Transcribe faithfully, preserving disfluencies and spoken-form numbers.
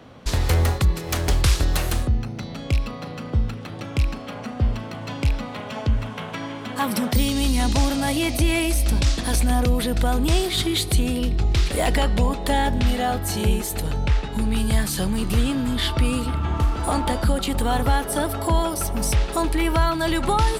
А внутри меня бурное действо, а снаружи полнейший штиль. Я как будто адмиралтейство, у меня самый длинный шпиль. Он так хочет ворваться в космос, он плевал на любой